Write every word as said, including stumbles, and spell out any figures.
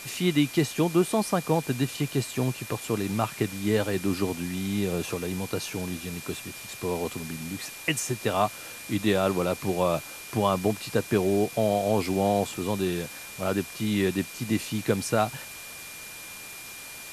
Défi des questions, deux cent cinquante défis et questions qui portent sur les marques d'hier et d'aujourd'hui, euh, sur l'alimentation, l'hygiène, les cosmétiques, sport, automobile, luxe, et cetera. Idéal, voilà, pour, euh, pour un bon petit apéro en, en jouant, en se faisant des, voilà, des petits, des petits défis comme ça.